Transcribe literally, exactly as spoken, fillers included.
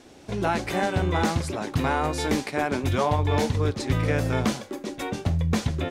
Like cat and mouse, like mouse and cat and dog all put together.